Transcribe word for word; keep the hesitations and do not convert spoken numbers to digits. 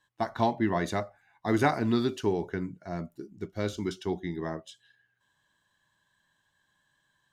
That can't be right. I, I was at another talk, and um, the, the person was talking about